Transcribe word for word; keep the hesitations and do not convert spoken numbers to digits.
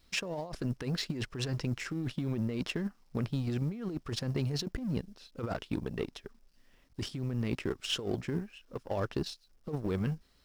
Shaw often thinks he is presenting true human nature when he is merely presenting his opinions about human nature. The human nature of soldiers, of artists, of women,